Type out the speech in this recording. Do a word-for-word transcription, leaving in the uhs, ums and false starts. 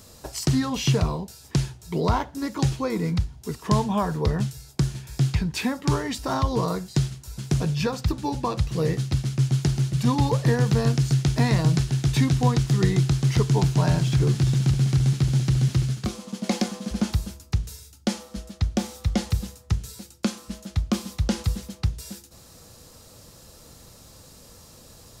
steel shell, black nickel plating with chrome hardware, contemporary style lugs, adjustable butt plate, dual air vents, and two point three triple flash hoops.